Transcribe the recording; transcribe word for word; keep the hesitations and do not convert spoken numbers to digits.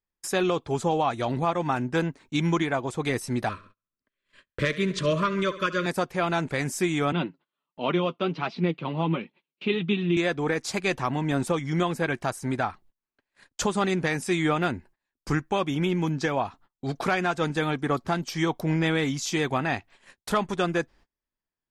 셀러 도서와 영화로 만든 인물이라고 소개했습니다. 백인 저학력 가정에서 태어난 벤스 의원은 어려웠던 자신의 경험을 힐빌리의 노래 책에 담으면서 유명세를 탔습니다. 초선인 벤스 의원은 불법 이민 문제와 우크라이나 전쟁을 비롯한 주요 국내외 이슈에 관해 트럼프 전 대통령이